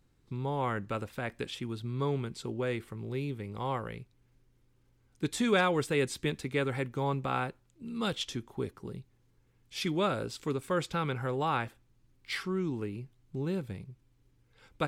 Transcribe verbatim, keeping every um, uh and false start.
marred by the fact that she was moments away from leaving Ari. The two hours they had spent together had gone by much too quickly. She was, for the first time in her life, truly living. By